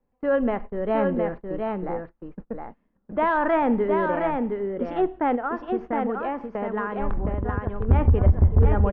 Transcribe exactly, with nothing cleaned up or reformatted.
Től, mert ő rendőrtiszt lesz. De a rendőre, és éppen azt hiszem, hogy Eszter lányom volt, aki megkérdezte tőlem, hogy